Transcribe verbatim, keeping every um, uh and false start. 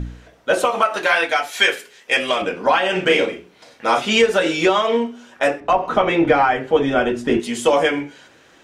Let's talk about the guy that got fifth in London, Ryan Bailey. Now, he is a young and upcoming guy for the United States. You saw him